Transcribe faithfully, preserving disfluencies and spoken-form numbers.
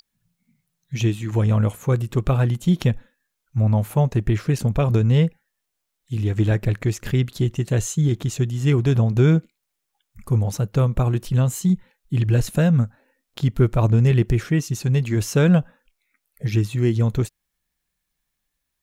Jésus, voyant leur foi, dit au paralytique, « Mon enfant, tes péchés sont pardonnés. » Il y avait là quelques scribes qui étaient assis et qui se disaient au-dedans d'eux, « Comment cet homme parle-t-il ainsi? Il blasphème. Qui peut pardonner les péchés si ce n'est Dieu seul ?» Jésus ayant aussi